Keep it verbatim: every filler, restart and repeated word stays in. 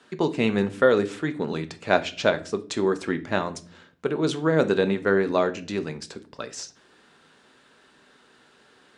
People came in fairly frequently to cash checks of two or three pounds, but it was rare that any very large dealings took place.